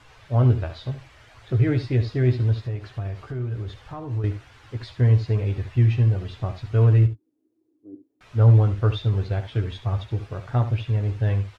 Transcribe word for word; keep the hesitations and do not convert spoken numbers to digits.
on the vessel. So here we see a series of mistakes by a crew that was probably experiencing a diffusion of responsibility. No one person was actually responsible for accomplishing anything.